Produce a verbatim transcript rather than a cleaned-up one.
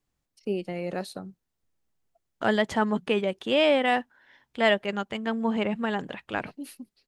Sí, tenéis razón. O la chamos que ella quiera. Claro, que no tengan mujeres malandras, claro.